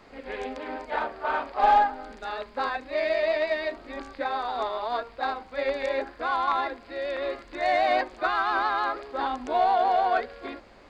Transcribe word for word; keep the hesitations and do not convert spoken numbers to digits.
На заре девчата выходите в комсомольский